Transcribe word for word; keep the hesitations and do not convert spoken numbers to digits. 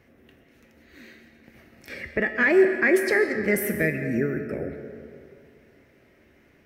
But I, I started this about a year ago.